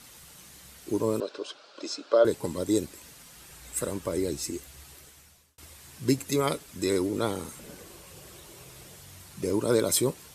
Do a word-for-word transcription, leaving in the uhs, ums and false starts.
uno de nuestros principales combatientes, Fran País García, víctima de una, de una delación